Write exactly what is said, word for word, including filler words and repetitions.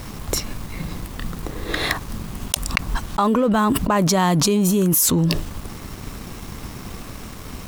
Engloba nkpaja je vie nsu.